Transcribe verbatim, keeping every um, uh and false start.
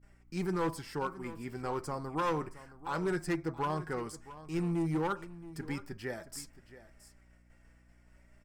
Even though it's a short week, even though it's on the road, I'm going to take the Broncos in New York to beat the Jets.